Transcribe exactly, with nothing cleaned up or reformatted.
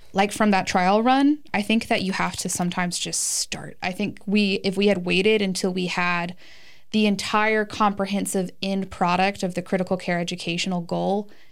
like from that trial run, I think that you have to sometimes just start. I think we, if we had waited until we had the entire comprehensive end product of the critical care educational goal